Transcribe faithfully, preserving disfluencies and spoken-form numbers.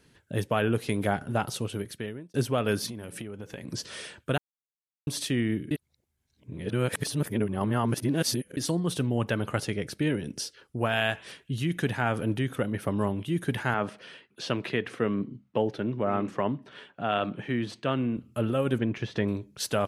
is by looking at that sort of experience, as well as, you know, a few other things. But as to it's almost a more democratic experience where you could have, and do correct me if I'm wrong, you could have some kid from Bolton, where I'm from, um, who's done a load of interesting stuff,